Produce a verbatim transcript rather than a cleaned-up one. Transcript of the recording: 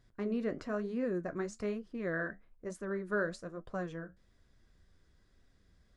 I needn't tell you that my stay here is the reverse of a pleasure.